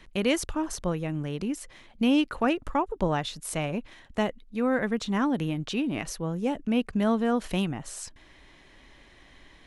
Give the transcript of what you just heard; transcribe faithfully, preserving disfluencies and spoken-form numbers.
It is possible, young ladies, nay, quite probable, I should say, that your originality and genius will yet make Millville famous.